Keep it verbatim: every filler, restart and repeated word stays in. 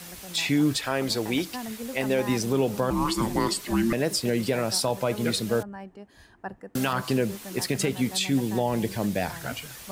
two times a week, and there are these little burns in the last three minutes. You know, you get on a salt bike and do some burpees. Not gonna, it's gonna take you too long to come back. Gotcha.